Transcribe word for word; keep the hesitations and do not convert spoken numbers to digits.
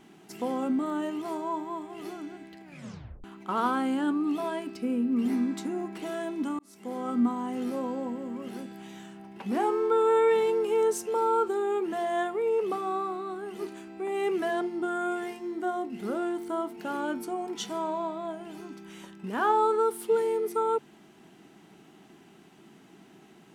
For my Lord, I am lighting two candles for my Lord, remembering his mother Mary mild, remembering the birth of God's own child. Now the flames are